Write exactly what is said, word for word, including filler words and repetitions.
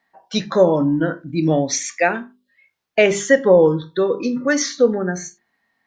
Tikhon di Mosca è sepolto in questo monastero.